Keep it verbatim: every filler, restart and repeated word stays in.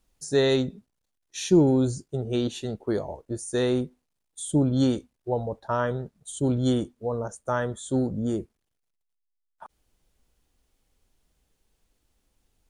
say shoes in Haitian Creole. You say soulier one more time, soulier one last time, soulier.